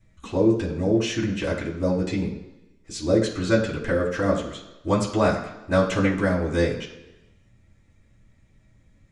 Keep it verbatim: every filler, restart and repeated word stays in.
Clothed in an old shooting jacket of velveteen, his legs presented a pair of trousers, once black, now turning brown with age.